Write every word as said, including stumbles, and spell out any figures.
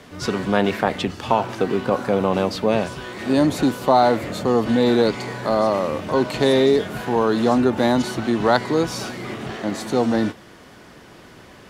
sort of manufactured pop that we've got going on elsewhere. The M C five sort of made it uh, okay for younger bands to be reckless and still maintain